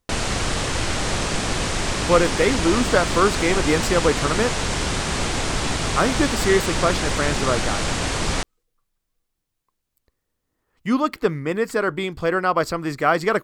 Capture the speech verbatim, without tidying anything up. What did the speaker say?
But if they lose that first game of the N C double A tournament, I think you have to seriously question if Fran's the right guy. You look at the minutes that are being played right now by some of these guys, you got to